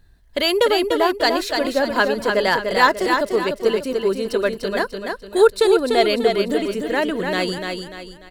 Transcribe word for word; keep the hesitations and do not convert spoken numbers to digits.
రెండు వైపులా కనిష్కుడిగా భావించగల రాచరికపు వ్యక్తులచే పూజించబడుతున్న కూర్చొని ఉన్న రెండు బుద్ధుడి చిత్రాలు ఉన్నాయి.